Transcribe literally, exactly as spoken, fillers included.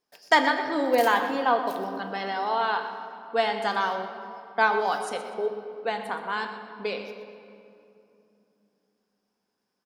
แต่นั่นคือเวลาที่เราตกลงกันไปแล้วว่าแวนจะเราราวอร์ดเสร็จปุ๊บแวนสามารถเบรก